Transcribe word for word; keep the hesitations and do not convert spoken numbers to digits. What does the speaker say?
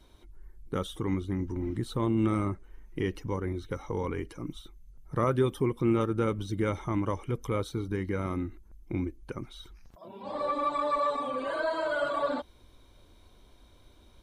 Dasturimizning bugungi sonini e'tiboringizga havola etamiz. Radio to'lqinlarida bizga hamrohlik qilasiz degan umiddamiz.